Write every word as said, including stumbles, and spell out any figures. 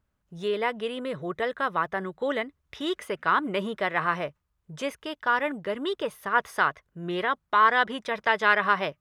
येलागिरी में होटल का वातानुकूलन ठीक से काम नहीं कर रहा है, जिसके कारण गर्मी के साथ साथ मेरा पारा भी चढ़ता जा रहा है।